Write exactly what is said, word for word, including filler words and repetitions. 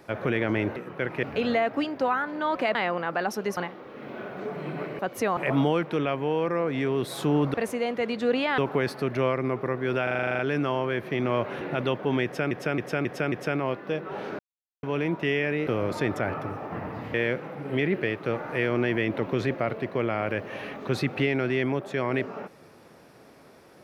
collegamenti. Perché il quinto anno, che è una bella soddisfazione. È molto lavoro, io sudo. Presidente di giuria. Questo giorno proprio dalle nove fino a dopo mezzanotte, mezzanotte, volentieri, senz'altro. E, mi ripeto, è un evento così particolare, così pieno di emozioni.